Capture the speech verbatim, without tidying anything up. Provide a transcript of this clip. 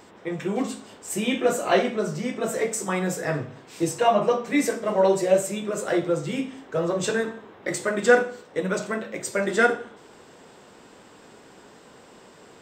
includes C plus I plus G plus X minus M. इसका मतलब three sector model से है C plus I plus G, consumption expenditure, investment expenditure